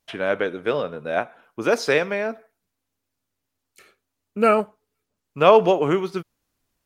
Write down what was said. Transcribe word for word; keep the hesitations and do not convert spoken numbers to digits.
you know, about the villain in that. Was that Sandman? No. No? What? Who was the